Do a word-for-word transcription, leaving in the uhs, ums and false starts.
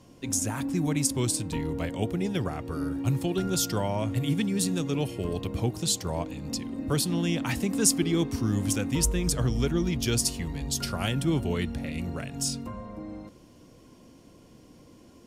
exactly what he's supposed to do by opening the wrapper, unfolding the straw, and even using the little hole to poke the straw into. Personally, I think this video proves that these things are literally just humans trying to avoid paying rent.